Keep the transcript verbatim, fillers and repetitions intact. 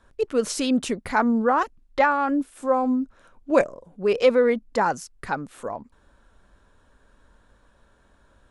It will seem to come right down from, well, wherever it does come from.